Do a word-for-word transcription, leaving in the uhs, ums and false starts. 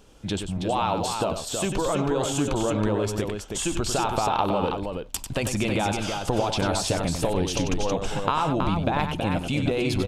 Just, just wild, wild stuff. stuff. Super, super unreal, super unrealistic, unrealistic super sci-fi. I love it. I love it. Thanks, Thanks again, guys, again, guys, for watching our second foliage tutorial. I will be back in a few days with